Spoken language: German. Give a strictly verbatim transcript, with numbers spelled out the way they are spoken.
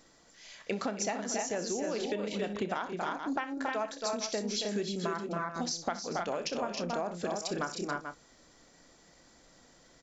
Im Konzern ist es ja so, ich bin in der privaten Datenbank dort zuständig für die Marken Postbank und Deutsche Bank und dort für das Thema